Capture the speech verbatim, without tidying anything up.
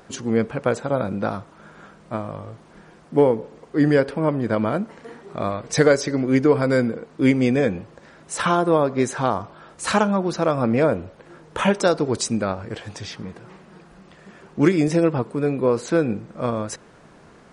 죽으면 팔팔 살아난다. 어, 뭐 의미가 통합니다만 어, 제가 지금 의도하는 의미는 사 더하기 사, 사랑하고 사랑하면 팔자도 고친다 이런 뜻입니다. 우리 인생을 바꾸는 것은 어,